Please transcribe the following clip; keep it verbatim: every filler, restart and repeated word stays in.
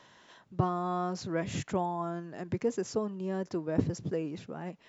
bars restaurant and because it's so near to Raffles Place right